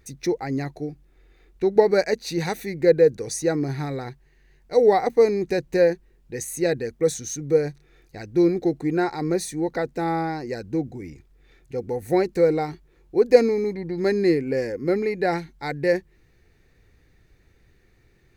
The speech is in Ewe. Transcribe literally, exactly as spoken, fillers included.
tso anyako. Togbɔ be etsi hafi ge ɖe dɔ sia me hã la, ewɔa eƒe nutete ɖe sia ɖe kple susu be yeado nukokoe na ame siwo katã yeado goe. Dzɔgbɔvɔ̃etɔe la, wode nu nuɖuɖu me nɛ le memlɛɖa aɖe